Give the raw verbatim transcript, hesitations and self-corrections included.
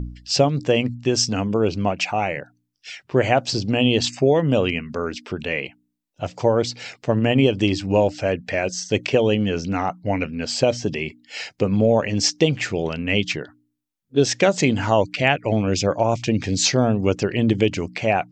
Some think this number is much higher, perhaps as many as four million birds per day. Of course, for many of these well-fed pets, the killing is not one of necessity, but more instinctual in nature. Discussing how cat owners are often concerned with their individual cat